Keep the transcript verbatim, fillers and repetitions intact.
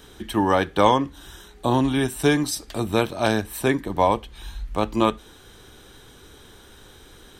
to write down only things that I think about, but not